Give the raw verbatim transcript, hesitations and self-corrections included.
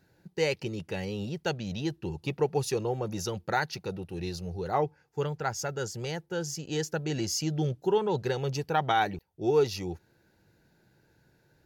técnica em Itabirito, que proporcionou uma visão prática do turismo rural, foram traçadas metas e estabelecido um cronograma de trabalho. Hoje, o